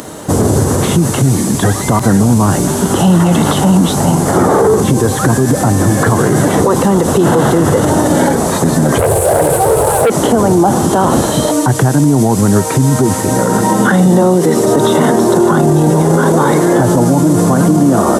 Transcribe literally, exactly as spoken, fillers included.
She came to start a new life. She came here to change things. She discovered a new courage. What kind of people do this? Isn't it? This killing must stop. Academy Award winner Kim Basinger. I know this is a chance to find meaning in my life. As a woman fighting the odds.